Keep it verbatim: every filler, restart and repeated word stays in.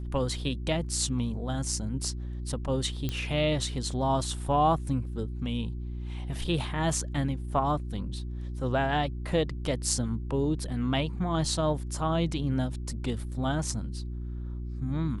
Suppose he gets me lessons. Suppose he shares his lost farthing with me, if he has any farthings, so that I could get some boots and make myself tidy enough to give lessons. Hmm.